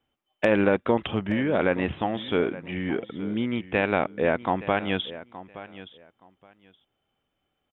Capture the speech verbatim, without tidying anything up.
Elle contribue à la naissance du Minitel et accompagne